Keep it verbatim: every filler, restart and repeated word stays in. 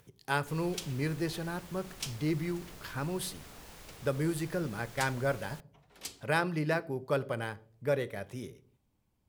आफ्नो निर्देशनात्मक डेब्यू खामोशी द म्युजिकलमा काम गर्दा रामलीलाको कल्पना गरेका थिए।